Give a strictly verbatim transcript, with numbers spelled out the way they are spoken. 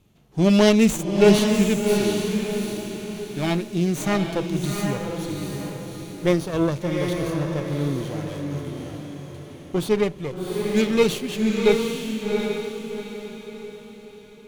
humanistleştirip yani insan tapıcısı yapıp ben Allah'tan başkasına tapınılmayacağım. O sebeple Birleşmiş Milletler